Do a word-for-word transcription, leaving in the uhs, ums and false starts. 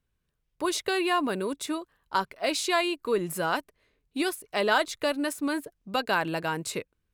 پُشکر یا منوٗ چھُ اکھ ایشیٲئی کُلۍ زاتھ یۄس علاج کرنَس منٛز بکار لگان چھِ۔